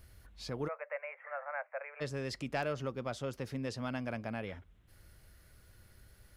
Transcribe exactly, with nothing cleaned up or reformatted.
Seguro que tenéis unas ganas terribles de desquitaros lo que pasó este fin de semana en Gran Canaria.